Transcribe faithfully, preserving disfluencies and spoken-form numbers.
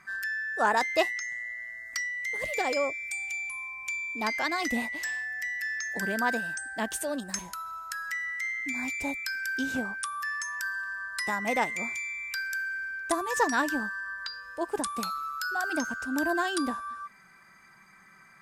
笑って。無理だよ。泣かないで。俺まで泣きそうになる。泣いていいよ。ダメだよ。ダメじゃないよ。僕だって涙が止まらないんだ。